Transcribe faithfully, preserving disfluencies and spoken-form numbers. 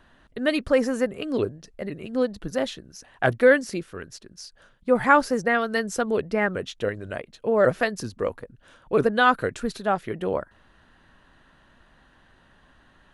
In many places in England and in England's possessions, at Guernsey for instance, your house is now and then somewhat damaged during the night, or a fence is broken, or the knocker twisted off your door.